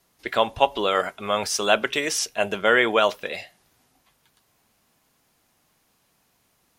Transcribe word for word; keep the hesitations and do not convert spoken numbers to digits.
become popular among celebrities and the very wealthy.